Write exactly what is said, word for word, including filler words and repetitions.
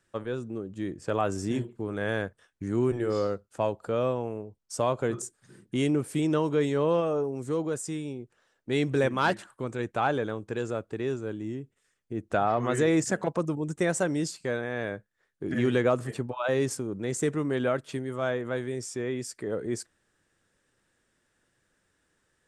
talvez no, de, sei lá, Sim. Zico, né? Isso. Júnior, Falcão, Sócrates. E no fim não ganhou um jogo assim, meio Uhum. emblemático contra a Itália, né? Um três a três ali e tal. Mas é Foi. isso, a Copa do Mundo tem essa mística, né? E o Tem, legal do tem. futebol é isso, nem sempre o melhor time vai, vai vencer, isso que, isso